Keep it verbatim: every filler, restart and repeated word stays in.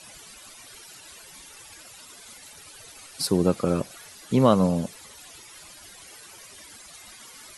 そうだから今の